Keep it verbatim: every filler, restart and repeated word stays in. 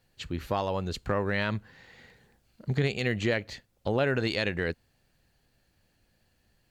which we follow on this program, I'm going to interject a letter to the editor.